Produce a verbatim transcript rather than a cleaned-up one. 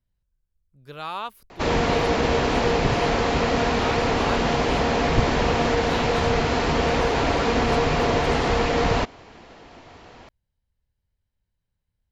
Graph तुं'दे प्रतिद्वंदी कारोबार दियें प्रगतियें गी दर्शांदा ऐ।